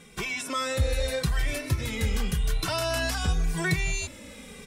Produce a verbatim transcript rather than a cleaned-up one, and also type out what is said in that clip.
He's my everything. I am free.